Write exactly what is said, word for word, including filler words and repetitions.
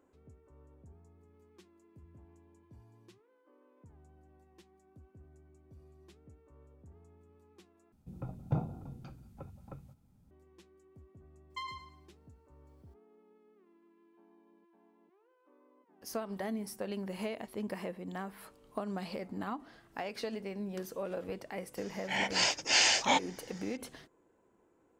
So I'm done installing the hair. I think I have enough on my head now. I actually didn't use all of it. I still have like quite a bit.